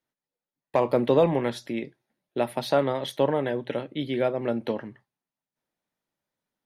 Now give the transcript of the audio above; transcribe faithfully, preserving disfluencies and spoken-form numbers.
Pel cantó del monestir, la façana es torna neutra i lligada amb l'entorn.